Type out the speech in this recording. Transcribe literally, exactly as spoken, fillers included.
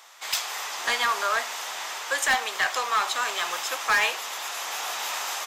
Đây nha mọi người, bức tranh mình đã tô màu cho hình ảnh một chiếc váy.